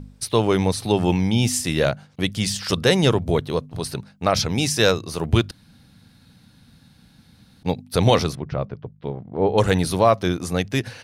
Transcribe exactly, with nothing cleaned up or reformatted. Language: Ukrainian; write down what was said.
Використовуємо слово «місія» в якійсь щоденній роботі. От, допустим, наша місія – зробити, ну, це може звучати, тобто організувати, знайти.